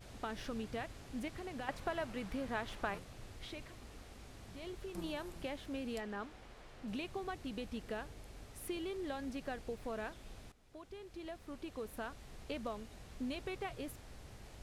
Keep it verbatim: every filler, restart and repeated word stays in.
পাঁচশো মিটার যেখানে গাছপালা বৃদ্ধি হ্রাস পায় সেখানে delphinium cashmerianum, Glechoma tibetica, সিলিন লঞ্জিকারপোফোরা, পোটেন্টিলা fruticosa এবং নেপেটা এস